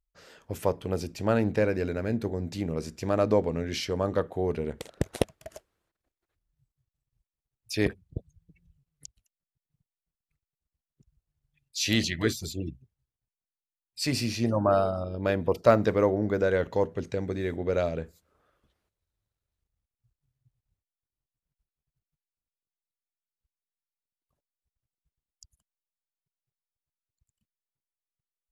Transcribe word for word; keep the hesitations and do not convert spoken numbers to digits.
Ho fatto una settimana intera di allenamento continuo, la settimana dopo non riuscivo manco a correre. Sì, sì, sì, questo sì. Sì, sì, sì, no, ma, ma è importante però comunque dare al corpo il tempo di recuperare.